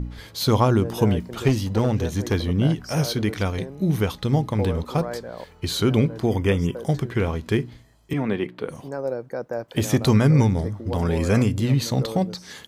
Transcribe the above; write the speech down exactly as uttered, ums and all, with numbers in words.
sera le premier président des États-Unis à se déclarer ouvertement comme démocrate, et ce donc pour gagner en popularité et en électeurs. Et c'est au même moment, dans les années mille huit cent trente,